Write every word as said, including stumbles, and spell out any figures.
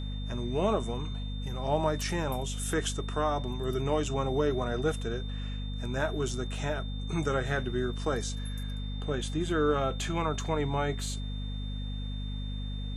and one of them in all my channels fixed the problem, or the noise went away when I lifted it, and that was the cap that I had to be replaced. Placed. These are uh, two hundred twenty mics